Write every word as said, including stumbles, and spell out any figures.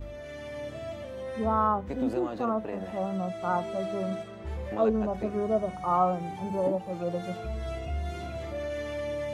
Ja, की तुझं माझ्यावर प्रेम आहे. मला खात्री आहे.